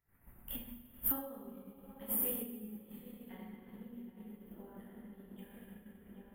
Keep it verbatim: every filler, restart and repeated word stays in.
Follow me, I say